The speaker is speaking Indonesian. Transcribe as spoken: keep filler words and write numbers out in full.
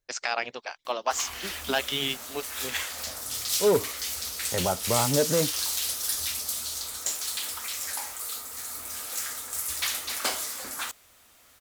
Sekarang itu, Kak, kalau pas lagi mood nih. Uh, hebat banget nih.